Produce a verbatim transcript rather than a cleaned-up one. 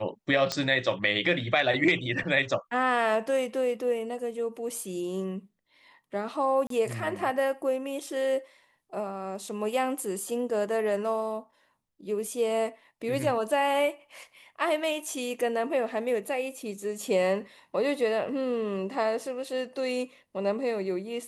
哦，不要是那种每个礼拜来约你的那种。啊，对对对，那个就不行。然后也看她嗯的闺蜜是呃什么样子性格的人咯。有些，比如讲嗯哼我在暧昧期跟男朋友还没有在一起之前，我就觉得，嗯，他是不是对我男朋友有意思？